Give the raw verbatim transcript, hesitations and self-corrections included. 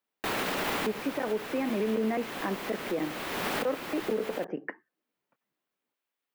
Bizitza guztian ibili naiz antzerkian, zortzi urtetatik.